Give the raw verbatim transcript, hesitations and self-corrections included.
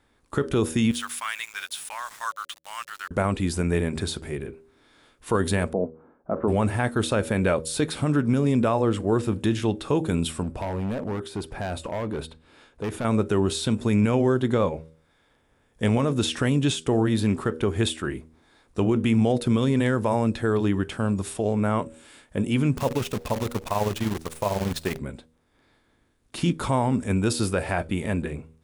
Crypto thieves are finding that it's far harder to launder their bounties than they'd anticipated. For example, after one hacker siphoned out six hundred million dollars worth of digital tokens from Poly Networks this past August, they found that there was simply nowhere to go. In one of the strangest stories in crypto history, the would-be multimillionaire voluntarily returned the full amount and even published a public apology with the following statement: "Keep calm, and this is the happy ending."